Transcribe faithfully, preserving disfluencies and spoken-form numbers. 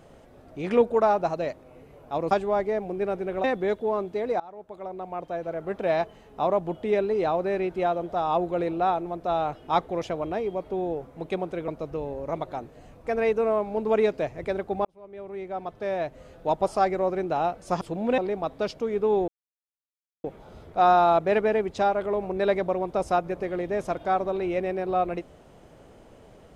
ಈಗಲೂ ಕೂಡ ಅದು ಅದೇ, ಅವರು ಸಹಜವಾಗಿ ಮುಂದಿನ ದಿನಗಳೇ ಬೇಕು ಅಂತೇಳಿ ಆರೋಪಗಳನ್ನು ಮಾಡ್ತಾ ಇದ್ದಾರೆ ಬಿಟ್ಟರೆ ಅವರ ಬುಟ್ಟಿಯಲ್ಲಿ ಯಾವುದೇ ರೀತಿಯಾದಂಥ ಆವುಗಳಿಲ್ಲ ಅನ್ನುವಂಥ ಆಕ್ರೋಶವನ್ನು ಇವತ್ತು ಮುಖ್ಯಮಂತ್ರಿಗಳಂಥದ್ದು ರಮಕಾಂತ್. ಯಾಕೆಂದರೆ ಇದು ಮುಂದುವರಿಯುತ್ತೆ, ಯಾಕೆಂದರೆ ಕುಮಾರಸ್ವಾಮಿ ಅವರು ಈಗ ಮತ್ತೆ ವಾಪಸ್ಸಾಗಿರೋದ್ರಿಂದ ಸಹ ಸುಮ್ಮನೆ ಅಲ್ಲಿ ಮತ್ತಷ್ಟು ಇದು ಬೇರೆ ಬೇರೆ ವಿಚಾರಗಳು ಮುನ್ನೆಲೆಗೆ ಬರುವಂಥ ಸಾಧ್ಯತೆಗಳಿದೆ. ಸರ್ಕಾರದಲ್ಲಿ ಏನೇನೆಲ್ಲ ನಡಿ